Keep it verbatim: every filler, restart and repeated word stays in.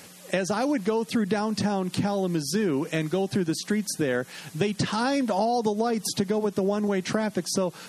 as I would go through downtown Kalamazoo and go through the streets there, they timed all the lights to go with the one-way traffic. So